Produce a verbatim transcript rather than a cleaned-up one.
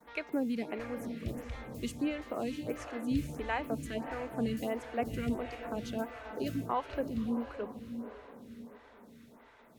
Gibt mal wieder eine Musik. Wir spielen für euch exklusiv die Live-Aufzeichnung von den Bands Black Drum und Departure bei ihrem Auftritt im Jugendclub.